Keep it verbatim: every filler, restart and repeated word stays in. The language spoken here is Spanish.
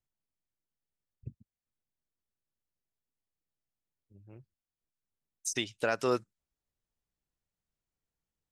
Ujú. Sí, trato,